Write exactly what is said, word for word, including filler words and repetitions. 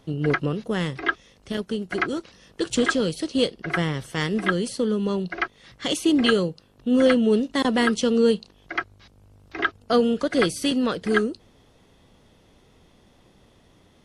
một món quà. Theo Kinh Cựu Ước, Đức Chúa Trời xuất hiện và phán với Solomon: hãy xin điều ngươi muốn ta ban cho ngươi. Ông có thể xin mọi thứ,